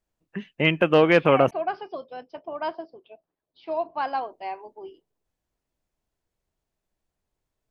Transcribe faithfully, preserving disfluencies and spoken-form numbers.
Hint दोगे थोड़ा है, सा? थोड़ा सा सोचो, अच्छा थोड़ा सा सोचो। शॉप वाला होता है वो कोई।